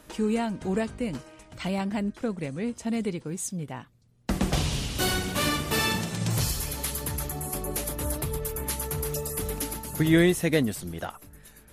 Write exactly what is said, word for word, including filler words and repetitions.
교양, 오락 등 다양한 프로그램을 전해드리고 있습니다. 브이오에이 세계 뉴스입니다.